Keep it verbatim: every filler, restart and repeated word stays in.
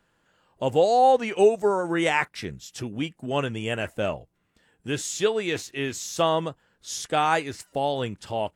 Of all the overreactions to week one in the N F L, the silliest is some sky is falling talk